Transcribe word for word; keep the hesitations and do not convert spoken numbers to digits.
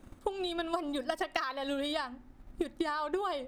พรุ่งนี้มันวันหยุดราชการแล้วรู้หรือยังหยุดยาวด้วย